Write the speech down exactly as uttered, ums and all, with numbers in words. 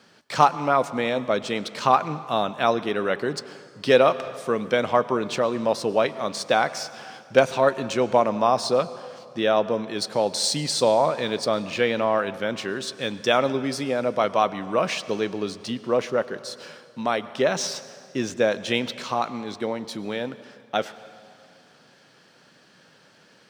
Cottonmouth Man by James Cotton on Alligator Records. Get Up from Ben Harper and Charlie Musselwhite on Stax. Beth Hart and Joe Bonamassa. The album is called Seesaw, and it's on J and R Adventures. And Down in Louisiana by Bobby Rush. The label is Deep Rush Records. My guess is that James Cotton is going to win. I've